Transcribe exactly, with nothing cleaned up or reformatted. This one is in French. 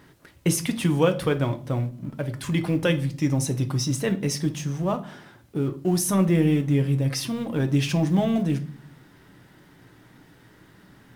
Est-ce que tu vois, toi, dans, dans, avec tous les contacts, vu que tu es dans cet écosystème, est-ce que tu vois euh, au sein des, des rédactions euh, des changements des...